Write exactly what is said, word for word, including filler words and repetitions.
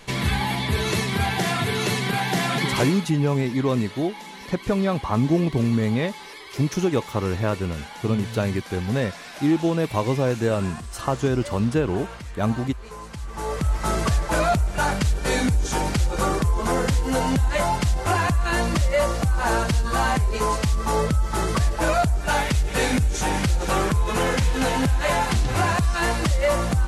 자유진영의 일원이고 태평양 반공동맹의 중추적 역할을 해야 되는 그런 입장이기 때문에 일본의 과거사에 대한 사죄를 전제로 양국이